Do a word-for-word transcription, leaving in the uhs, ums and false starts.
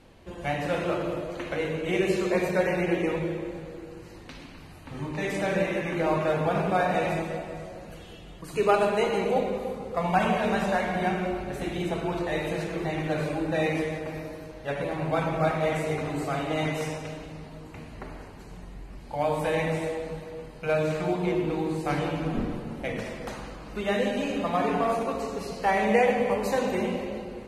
Natural club A raise to x का derivative root x का derivative क्या होता है वन बाय एक्स। उसके बाद हमने इनको कंबाइन करना स्टार्ट किया, जैसे कि suppose x to N plus root x, या फिर हम one by x into sine x cos x plus two into sine x. तो यानी कि हमारे पास कुछ स्टैंडर्ड फंक्शन थे